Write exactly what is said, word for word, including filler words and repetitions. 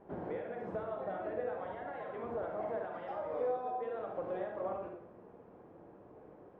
Viernes y sábados a las seis de la mañana y abrimos a las once de la mañana. No se pierdan la oportunidad de probarlo.